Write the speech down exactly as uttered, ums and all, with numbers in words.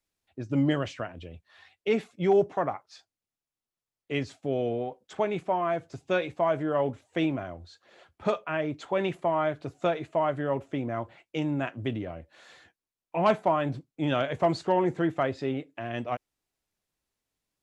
is the mirror strategy. If your product is for twenty-five to thirty-five year old females, put a twenty-five to thirty-five year old female in that video. I find, you know, if I'm scrolling through Facey and I